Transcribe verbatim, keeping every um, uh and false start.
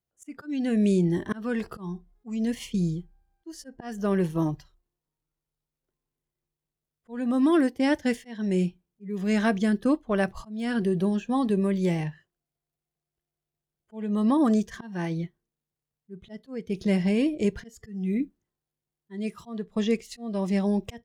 C'est comme une mine, un volcan ou une fille. Tout se passe dans le ventre. Pour le moment, le théâtre est fermé. Il ouvrira bientôt pour la première de Don Juan de Molière. Pour le moment, on y travaille. Le plateau est éclairé et presque nu. Un écran de projection d'environ quatre